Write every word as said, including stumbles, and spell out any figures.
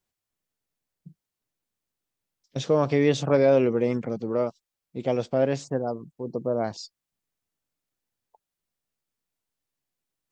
Es como que vives rodeado del brain rot, bro. Y que a los padres se la puto pelas.